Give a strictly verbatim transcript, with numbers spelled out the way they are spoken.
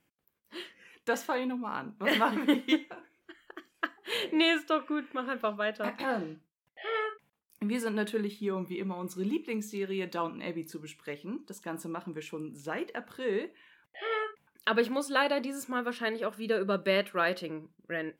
Das fange ich nochmal an. Was machen wir hier? Nee, ist doch gut. Mach einfach weiter. Wir sind natürlich hier, um wie immer unsere Lieblingsserie Downton Abbey zu besprechen. Das Ganze machen wir schon seit April. Aber ich muss leider dieses Mal wahrscheinlich auch wieder über Bad Writing ran-